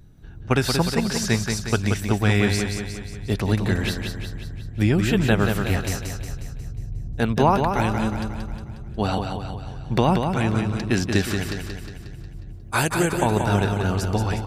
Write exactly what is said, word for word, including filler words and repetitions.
But if something sinks beneath the waves, it lingers. The ocean never forgets. And Block Island, well, Block Island is different. I'd read all about it when I was a boy.